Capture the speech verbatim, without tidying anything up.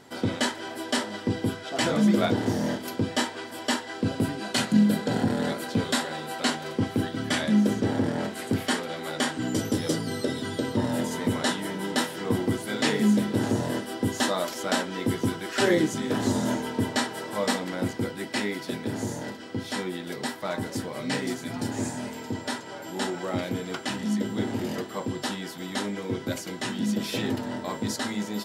Black. Craziest. Hollow man's got the gauge in this. Show you little faggots what amazing is. Roll round in a breezy whip with a couple G's. We all know that's some greasy shit. I'll be squeezing